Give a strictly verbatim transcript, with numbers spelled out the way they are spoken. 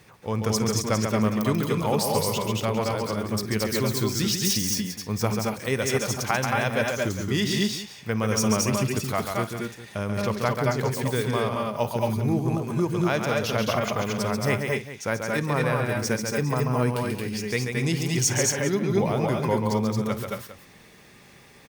Und dass man sich damit einmal mit Jüngeren austauscht und daraus einfach eine Inspiration für sich zieht und sagt, sagt ey, das hat total Mehrwert für mich, wenn man das mal richtig betrachtet. Ähm, ich glaube, da können sich auch viele immer, auch im höheren, höheren Alter, eine Scheibe abschneiden und sagen, hey, seid immer lernen, seid immer neugierig, denkt nicht, ihr seid irgendwo angekommen, sondern